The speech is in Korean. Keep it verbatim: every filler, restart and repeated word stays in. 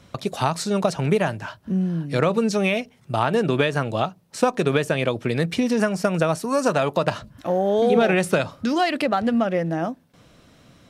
과학수준과 정비를 한다. 음. 여러분 중에 많은 노벨상과 수학계 노벨상이라고 불리는 필즈상 수상자가 쏟아져 나올 거다. 오. 이 말을 했어요. 누가 이렇게 맞는 말을 했나요?